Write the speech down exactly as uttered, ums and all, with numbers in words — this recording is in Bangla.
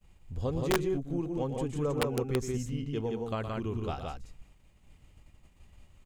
ভঞ্জের পুকুর পঞ্চচূড়া মণ্ডপে সিডি এবং কাঠগুঁড়োর কাজ।